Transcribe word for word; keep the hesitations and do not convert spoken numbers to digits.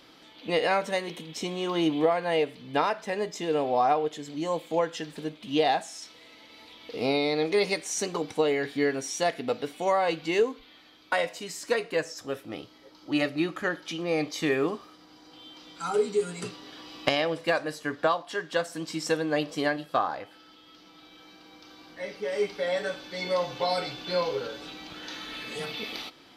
Now time to continue a run I have not tended to in a while, which is Wheel of Fortune for the D S. And I'm going to hit single player here in a second, but before I do, I have two Skype guests with me. We have Newkirk G Man two. Howdy doody. And we've got Mister Belcher, Justin two seven nineteen ninety-five. A K A fan of female bodybuilders. Yeah.